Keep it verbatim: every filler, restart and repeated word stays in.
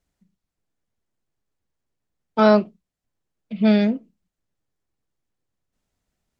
अ, हम्म।